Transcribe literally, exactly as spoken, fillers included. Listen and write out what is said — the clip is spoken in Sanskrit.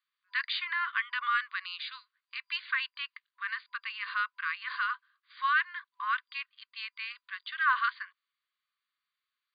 दक्षिण अंडमान वनेषु एपिफाइटिक वनस्पतयः प्रायः फर्न ऑर्किड इत्येते प्रचुराः सन्ति।